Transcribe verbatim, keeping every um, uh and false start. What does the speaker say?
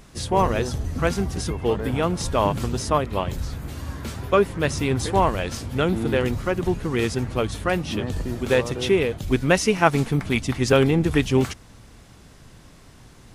Suarez, present to support the young star from the sidelines. Both Messi and Suarez, known for their incredible careers and close friendship, were there to cheer, with Messi having completed his own individual